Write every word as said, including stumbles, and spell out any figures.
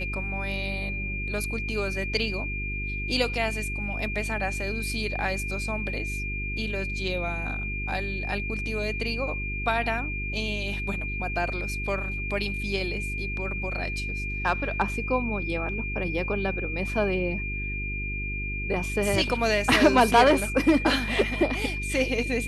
como en los cultivos de trigo, y lo que hace es como empezar a seducir a estos hombres y los lleva al, al cultivo de trigo para, eh, bueno, matarlos por, por infieles y por borrachos. Ah, pero así como llevarlos para allá con la promesa de, de hacer sí, como de maldades. Sí, sí, sí.